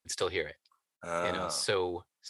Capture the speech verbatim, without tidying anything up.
still hear it. Uh, you know, so